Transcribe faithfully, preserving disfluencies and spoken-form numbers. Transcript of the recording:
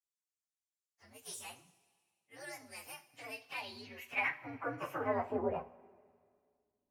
El mateix any, l'holandesa redactà i il·lustrà un conte sobre la figura.